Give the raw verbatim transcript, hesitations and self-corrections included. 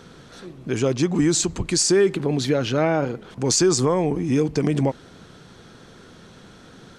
Eu já digo isso porque sei que vamos viajar, vocês vão e eu também de uma...